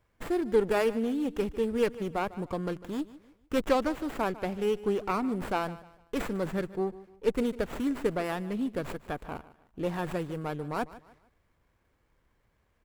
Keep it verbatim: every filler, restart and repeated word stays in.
پھر درگائیو نے یہ کہتے ہوئے اپنی بات مکمل کی کہ چودہ سو سال پہلے کوئی عام انسان اس مظہر کو اتنی تفصیل سے بیان نہیں کر سکتا تھا، لہٰذا یہ معلومات